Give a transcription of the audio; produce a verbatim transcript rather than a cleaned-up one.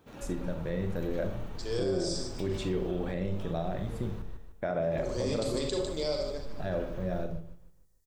Sim, também, tá ligado? Yes. O, o tio, o Hank lá, enfim. Cara, é. O Hank, outras... o Hank é o cunhado, né? É, o cunhado.